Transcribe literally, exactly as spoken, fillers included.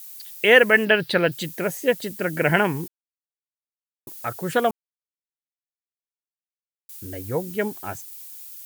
Airbender चलच्चित्रस्य चित्रग्रहणम् अकुशलम्, न योग्यम् आसीत्।